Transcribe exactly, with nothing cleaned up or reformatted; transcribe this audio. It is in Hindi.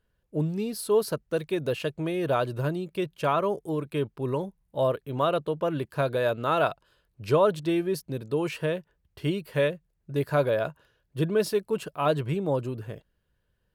उन्नीस सौ सत्तर के दशक में राजधानी के चारों ओर के पुलों और इमारतों पर लिखा गया नारा "जॉर्ज डेविस निर्दोष है, ठीक है" देखा गया, जिनमें से कुछ आज भी मौजूद हैं।